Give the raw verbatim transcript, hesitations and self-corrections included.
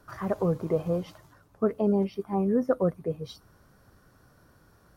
آخر اردیبهشت پر انرژی ترین روز اردیبهشت